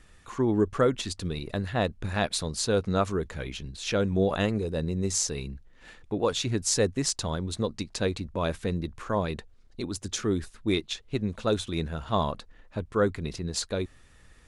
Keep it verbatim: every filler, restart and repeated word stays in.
cruel reproaches to me and had, perhaps on certain other occasions, shown more anger than in this scene. But what she had said this time was not dictated by offended pride. It was the truth which, hidden closely in her heart, had broken it in escape.